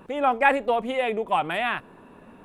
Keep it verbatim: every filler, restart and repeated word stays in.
พี่ลองแก้ที่ตัวพี่เองดูก่อนไหมอ่ะ